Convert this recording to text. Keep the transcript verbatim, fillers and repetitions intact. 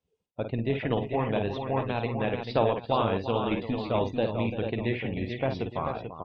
A conditional format is formatting that if cell applies only to cells that meet the condition you specify.